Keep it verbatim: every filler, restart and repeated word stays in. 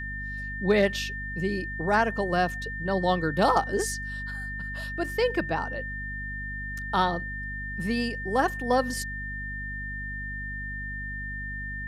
which the radical left no longer does. But think about it. Uh, the left loves